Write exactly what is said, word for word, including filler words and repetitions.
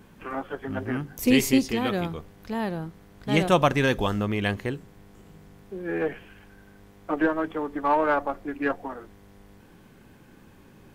No sé si me entiendes. Uh-huh. Sí, sí, sí, sí, claro, lógico. Claro, claro. ¿Y esto a partir de cuándo, Miguel Ángel? Eh, a día noche, última hora, a partir del día jueves.